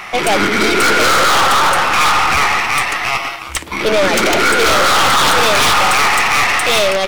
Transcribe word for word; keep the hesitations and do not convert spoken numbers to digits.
I got you. He didn't like that. He didn't like that. He didn't like that. He didn't like